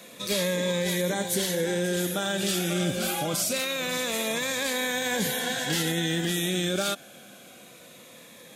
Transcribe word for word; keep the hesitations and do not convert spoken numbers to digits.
غیرت منی حسین میمیرم